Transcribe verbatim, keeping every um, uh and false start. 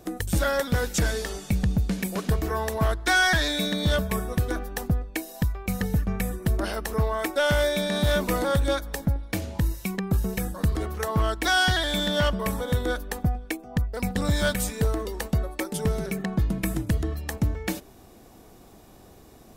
Sala chay, oto bronwa day, boduga. I have bronwa day, boduga. I'm the bronwa day, boduga. I'm doing it to you.